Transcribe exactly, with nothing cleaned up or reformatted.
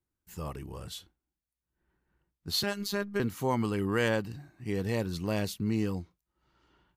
Thought he was. The sentence had been formally read. He had had his last meal.